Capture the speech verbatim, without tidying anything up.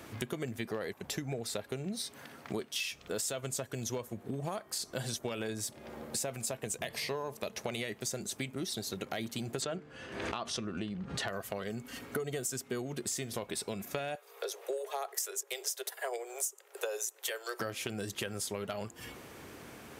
become invigorated for two more seconds, which there's seven seconds worth of wall hacks, as well as seven seconds extra of that twenty-eight percent speed boost instead of eighteen percent. Absolutely terrifying. Going against this build, it seems like it's unfair. There's wall hacks, there's insta-downs, there's gen regression, there's gen slowdown.